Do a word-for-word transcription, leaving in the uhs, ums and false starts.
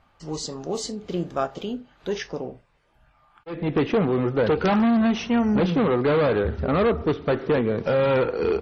восемь восемь три два три точка ру. Это ни о чем будем ждать. Так а мы начнем... Начнем разговаривать, а народ пусть подтягивает.